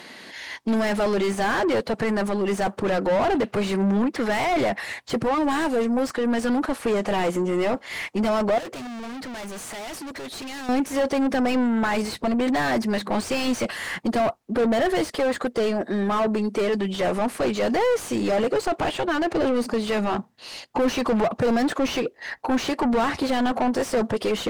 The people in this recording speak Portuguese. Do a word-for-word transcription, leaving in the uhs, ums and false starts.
não é valorizado, e eu tô aprendendo a valorizar por agora, depois de muito velha, tipo, eu amava as músicas, mas eu nunca fui atrás, entendeu? Então agora eu tenho muito mais acesso do que eu tinha antes, e eu tenho também mais disponibilidade, mais consciência. Então, a primeira vez que eu escutei um, um álbum inteiro do Djavan foi dia desse, e olha que eu sou apaixonada pelas músicas de Djavan. Com o Chico Buarque, pelo menos com o Chico, com o Chico Buarque já não aconteceu, porque o Chico